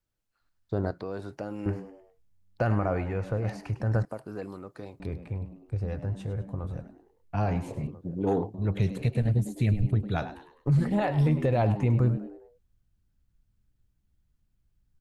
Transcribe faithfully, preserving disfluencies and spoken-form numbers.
Suena todo eso tan, tan maravilloso. Y es que hay tantas partes del mundo que, que, que, que sería tan chévere conocer. Ay, sí. Lo, lo que hay que tener es tiempo y plata. Literal, tiempo y